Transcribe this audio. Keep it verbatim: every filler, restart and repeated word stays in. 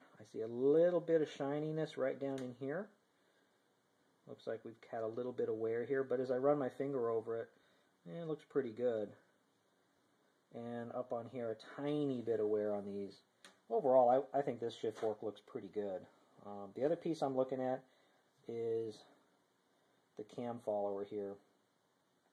I see a little bit of shininess right down in here. Looks like we've had a little bit of wear here, but as I run my finger over it, it looks pretty good. And up on here, a tiny bit of wear on these. Overall, I, I think this shift fork looks pretty good. Um, the other piece I'm looking at is the cam follower here.